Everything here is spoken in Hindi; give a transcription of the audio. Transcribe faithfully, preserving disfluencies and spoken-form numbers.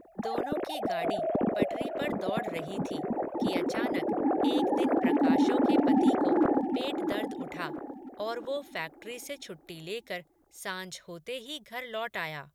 दोनों की गाड़ी, पटरी पर दौड़ रही थी, कि अचानक, एक दिन प्रकाशो के पति को, पेट दर्द उठा, और वो फ़ैक्ट्री से छुट्टी लेकर, सांझ होते ही घर लौट आया